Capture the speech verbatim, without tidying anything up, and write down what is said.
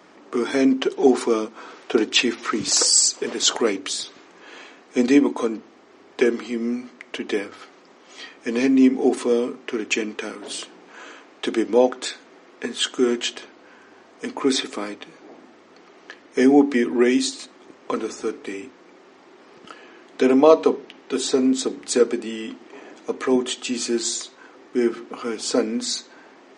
were handed over to the chief priests and the scribes, and they will condemn him to death, and hand him over to the Gentiles, to be mocked and scourged and crucified, and will be raised on the third day. Then the mother of the sons of Zebedee approached Jesus with her sons